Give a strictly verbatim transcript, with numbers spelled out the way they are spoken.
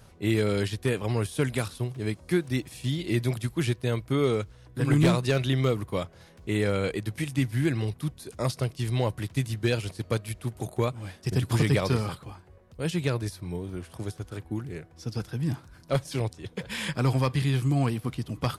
Et euh, j'étais vraiment le seul garçon. Il y avait que des filles. Et donc, du coup, j'étais un peu euh, comme le gardien de l'immeuble, quoi. Et, euh, et depuis le début, elles m'ont toutes instinctivement appelé Teddy Bear. Je ne sais pas du tout pourquoi. Ouais, t'étais le protecteur, j'ai gardé quoi. Ouais, j'ai gardé ce mot. Je trouvais ça très cool. Et... Ça te va très bien. Ah, c'est gentil. Alors, on va brièvement évoquer ton parcours.